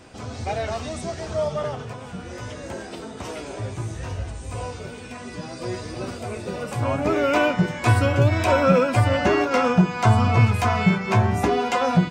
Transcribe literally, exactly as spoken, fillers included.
Vamos un poquito para.